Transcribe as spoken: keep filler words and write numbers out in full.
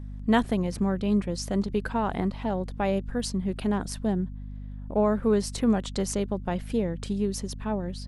Nothing is more dangerous than to be caught and held by a person who cannot swim, or who is too much disabled by fear to use his powers.